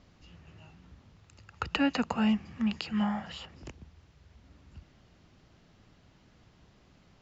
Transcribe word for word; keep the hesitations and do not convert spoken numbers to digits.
кто такой микки маус